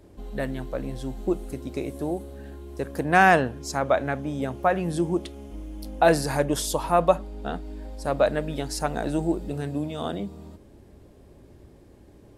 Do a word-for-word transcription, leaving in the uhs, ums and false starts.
dan yang paling zuhud ketika itu. Terkenal sahabat Nabi yang paling zuhud, azhadus sahabah, ha? Sahabat Nabi yang sangat zuhud dengan dunia ni,